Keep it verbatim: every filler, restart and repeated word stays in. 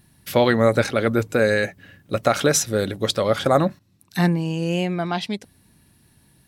פורים, יודעת איך לרדת לתכלס ולפגוש את האורח שלנו? אני ממש מת...